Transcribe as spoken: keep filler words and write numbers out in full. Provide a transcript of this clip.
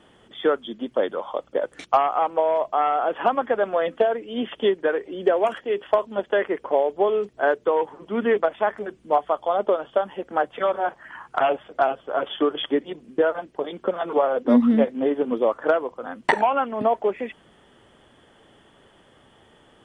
بسیار جدی پیدا خواهد کرد. اما از همه کده مهمتر ایست که در این وقت اتفاق میفته که کابل تا حدود به شکل موفقانه تانستن حکمتیار را از از از شورشگری بیارن پایین کنن و داخل یک میز مذاکره بکنن. احتمالاً اونا کوشش